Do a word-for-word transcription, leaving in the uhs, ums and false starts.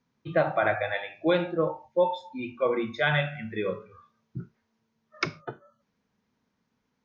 para Canal Encuentro, Fox y Discovery Channel, entre otros.